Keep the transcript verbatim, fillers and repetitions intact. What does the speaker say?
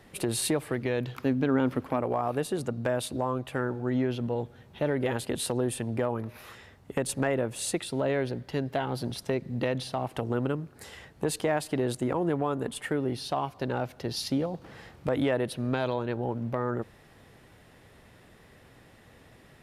Is Seal for Good. They've been around for quite a while. This is the best long-term reusable header gasket solution going. It's made of six layers of ten thousandths thick dead soft aluminum. This gasket is the only one that's truly soft enough to seal, but yet it's metal and it won't burn.